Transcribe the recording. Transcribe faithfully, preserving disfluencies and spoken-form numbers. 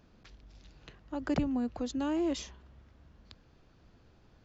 а горемыку знаешь